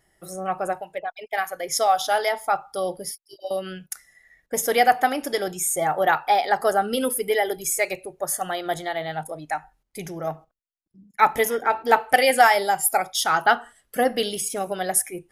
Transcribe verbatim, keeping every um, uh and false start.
Una cosa completamente nata dai social e ha fatto questo, mh, questo riadattamento dell'Odissea. Ora, è la cosa meno fedele all'Odissea che tu possa mai immaginare nella tua vita, ti giuro. Ha preso- ha- l'ha presa e l'ha stracciata, però è bellissimo come l'ha scritta.